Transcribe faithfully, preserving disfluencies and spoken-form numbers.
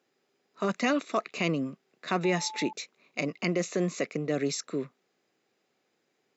Hotel Fort Canning Carver Street and Anderson Secondary School